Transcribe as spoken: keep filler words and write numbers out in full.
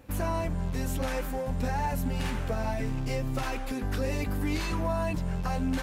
time, this life won't pass me by. If I could click rewind, I know